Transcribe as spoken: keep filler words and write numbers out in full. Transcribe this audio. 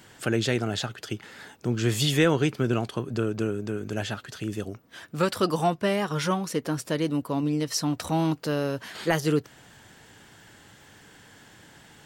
Il fallait que j'aille dans la charcuterie. Donc je vivais au rythme de, l'entre... de, de, de, de la charcuterie zéro. Votre grand-père, Jean, s'est installé donc en mille neuf cent trente, euh, place de l'Hôtel.